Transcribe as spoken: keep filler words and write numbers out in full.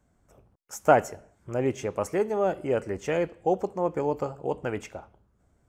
Кстати, наличие последнего и отличает опытного пилота от новичка.